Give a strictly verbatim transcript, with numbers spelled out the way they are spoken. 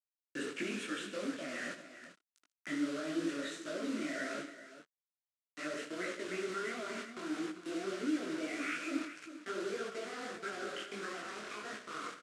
The streets were so bad, and the lanes were so narrow, I was forced to bring my life home in a wheelbarrow. A wheelbarrow broke, and my life had a fall.